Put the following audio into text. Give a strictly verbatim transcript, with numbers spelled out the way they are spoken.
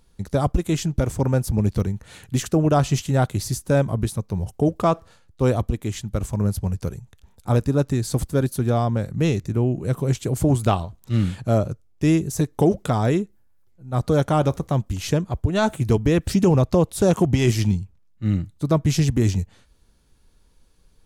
Ten Application Performance Monitoring. Když k tomu dáš ještě nějaký systém, abys na to mohl koukat, to je Application Performance Monitoring. Ale tyhle ty softwary, co děláme my, ty jdou jako ještě o fous dál. Hmm. Ty se koukají na to, jaká data tam píšem a po nějaký době přijdou na to, co je jako běžný. Hmm. Co tam píšeš běžně.